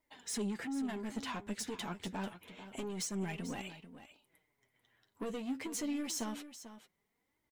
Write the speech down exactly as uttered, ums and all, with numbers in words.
so you can remember the topics we talked about and use them right away. Whether you consider yourself